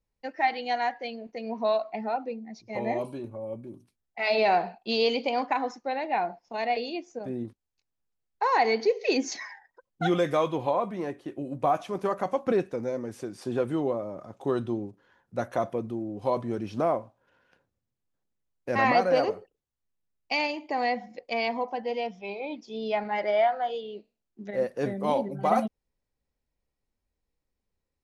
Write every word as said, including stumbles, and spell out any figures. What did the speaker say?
O carinha lá tem, tem o Ro- é Robin? Acho que é, né? Robin, Robin. Aí, ó. E ele tem um carro super legal. Fora isso, Sim. olha, é difícil. E o legal do Robin é que o o Batman tem uma capa preta, né? Mas você você já viu a, a cor do, da capa do Robin original? Era Ah, pelo. amarela. É, então, é, é, a roupa dele é verde e amarela e ver- É, é- ó, vermelho, o laranja.